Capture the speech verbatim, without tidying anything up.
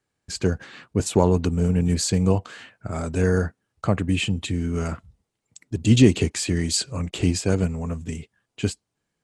with Swallowed the Moon, a new single. Uh, their contribution to uh, the D J Kick series on K seven, one of the just